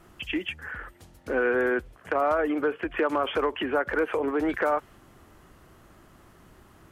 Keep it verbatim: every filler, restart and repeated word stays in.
Ta inwestycja ma szeroki zakres, on wynika